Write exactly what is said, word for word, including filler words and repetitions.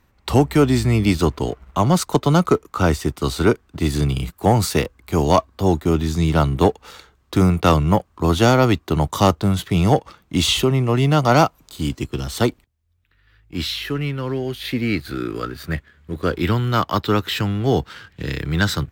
東京ディズニーリゾートを余すことなく解説をするディズニー副音声。今日は東京ディズニーランドトゥーンタウンのロジャーラビットのカートゥーンスピンを一緒に乗りながら聞いてください。一緒に乗ろうシリーズはですね、僕はいろんなアトラクションを、えー、皆さんと